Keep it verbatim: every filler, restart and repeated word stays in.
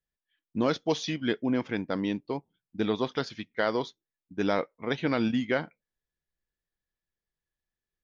No es posible un enfrentamiento de los dos clasificados de la Regionalliga